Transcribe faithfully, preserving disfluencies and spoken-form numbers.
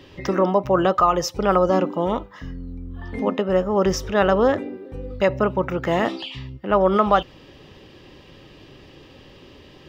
தூள் ரொம்ப போடல, கால் ஸ்பூன் அளவு தான் இருக்கும். போட்ட பிறகு ஒரு ஸ்பூன் அளவு பெப்பர் போட்டிருக்கேன். நல்லா ஒன்றும் பார்த்து